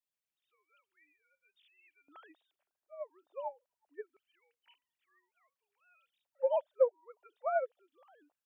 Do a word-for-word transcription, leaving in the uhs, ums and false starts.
Nice. The result is a few. Awesome with the flash design.